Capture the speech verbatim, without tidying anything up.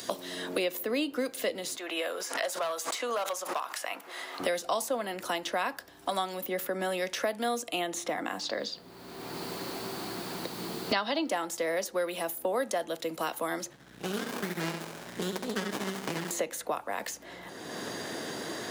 We have three group fitness studios, as well as two levels of boxing. There is also an incline track, along with your familiar treadmills and Stairmasters. Now heading downstairs, where we have four deadlifting platforms, six squat racks.